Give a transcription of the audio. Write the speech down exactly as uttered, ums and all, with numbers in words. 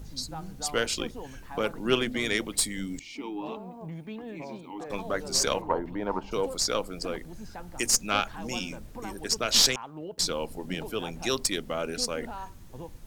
especially, but really being able to show up, it always comes back to self, right? Being able to show up for self, and it's like, it's not me, it's not shaming yourself or being feeling guilty about it. It's like,